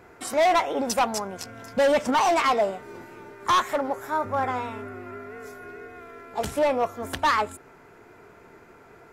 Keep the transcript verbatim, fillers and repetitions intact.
ليه يلزموني؟ ليه يطمئن علي؟ آخر مخابرة ألفين وخمسطعش